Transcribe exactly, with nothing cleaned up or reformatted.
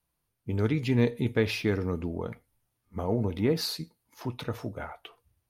In origine i pesci erano due, ma uno di essi fu trafugato.